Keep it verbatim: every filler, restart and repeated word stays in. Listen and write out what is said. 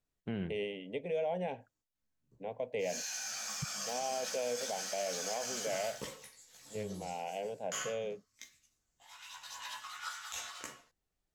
Ừ. Thì những cái đứa đó nha, nó có tiền, nó chơi với bạn bè của nó vui vẻ, nhưng mà em nói thật chứ